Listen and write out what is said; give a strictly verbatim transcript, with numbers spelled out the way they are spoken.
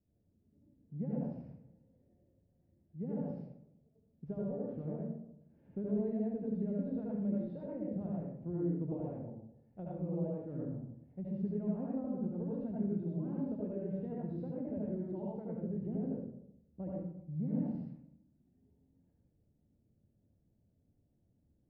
Yes. Yes. That's how it works, right? But then the next said, you know, this is actually my second time through the Bible as a life journal. And she said, you know, I found that the first time through this last stuff I didn't understand. The second time through, it's all starting to fit together. Like, yes.